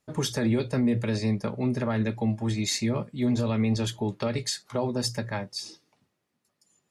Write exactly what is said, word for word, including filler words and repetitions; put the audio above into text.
La posterior també presenta un treball de composició i uns elements escultòrics prou destacats.